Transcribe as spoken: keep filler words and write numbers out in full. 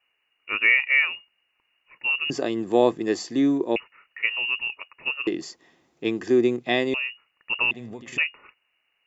are involved in a slew of activities, including annual workshops,